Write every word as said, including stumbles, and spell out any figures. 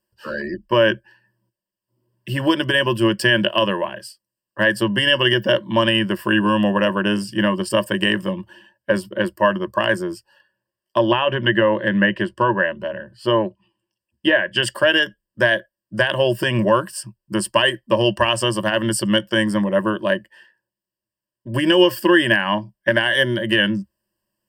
right? But he wouldn't have been able to attend otherwise, right? So being able to get that money, the free room or whatever it is, you know, the stuff they gave them as as part of the prizes, allowed him to go and make his program better. So yeah, just credit that that whole thing worked despite the whole process of having to submit things and whatever. Like, we know of three now, and I and again,